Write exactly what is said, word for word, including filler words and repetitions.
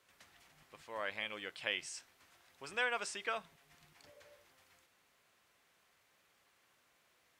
before I handle your case. Wasn't there another Seeker?